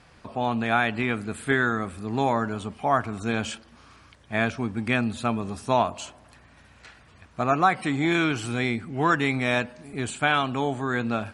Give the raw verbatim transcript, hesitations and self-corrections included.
upon the idea of the fear of the Lord as a part of this as we begin some of the thoughts. But I'd like to use the wording that is found over in the